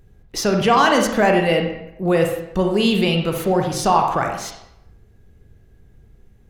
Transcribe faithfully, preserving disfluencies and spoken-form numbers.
So John is credited with believing before he saw Christ.